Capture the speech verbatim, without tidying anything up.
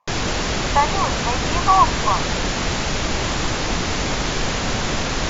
Салют, найди кнопку.